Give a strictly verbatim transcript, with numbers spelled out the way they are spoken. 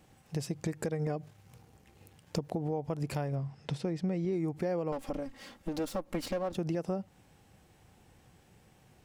जैसे क्लिक करेंगे आप तो आपको वो ऑफ़र दिखाएगा। दोस्तों इसमें ये यूपीआई वाला ऑफ़र है। दोस्तों पिछले बार जो दिया था